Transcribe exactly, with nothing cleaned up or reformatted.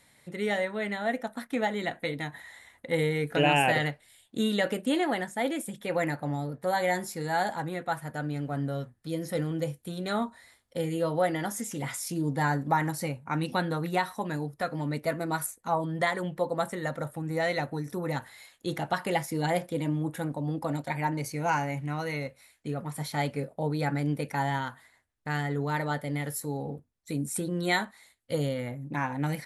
Intriga de, bueno, a ver, capaz que vale la pena eh, Claro. conocer. Y lo que tiene Buenos Aires es que, bueno, como toda gran ciudad, a mí me pasa también cuando pienso en un destino, eh, digo, bueno, no sé si la ciudad, va, no sé, a mí cuando viajo me gusta como meterme más, ahondar un poco más en la profundidad de la cultura. Y capaz que las ciudades tienen mucho en común con otras grandes ciudades, ¿no? De, digo, más allá de que obviamente cada, cada lugar va a tener su, su insignia, eh, nada, no deja